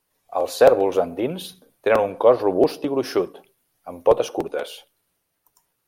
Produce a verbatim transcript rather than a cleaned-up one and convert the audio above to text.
Els cérvols andins tenen un cos robust i gruixut, amb potes curtes.